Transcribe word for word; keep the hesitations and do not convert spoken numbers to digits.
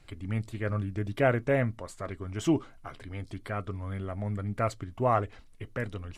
che dimenticano di dedicare tempo a stare con Gesù, altrimenti cadono nella mondanità spirituale e perdono il